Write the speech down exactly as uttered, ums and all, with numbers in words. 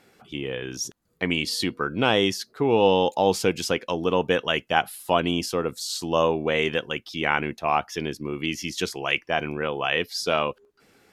He is, I mean, he's super nice, cool. Also just like a little bit like that funny sort of slow way that like Keanu talks in his movies. He's just like that in real life. So